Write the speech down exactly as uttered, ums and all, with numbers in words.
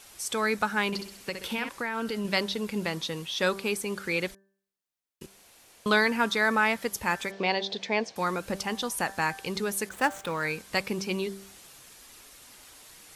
Story behind the Campground Invention Convention, showcasing creative. Learn how Jeremiah Fitzpatrick managed to transform a potential setback into a success story that continues.